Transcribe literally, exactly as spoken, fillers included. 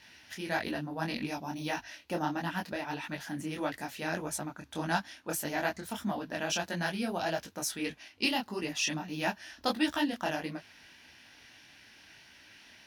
خيرة إلى الموانئ اليابانية، كما منعت بيع لحم الخنزير والكافيار وسمك التونة والسيارات الفخمة والدراجات النارية وآلات التصوير إلى كوريا الشمالية تطبيقا لقرار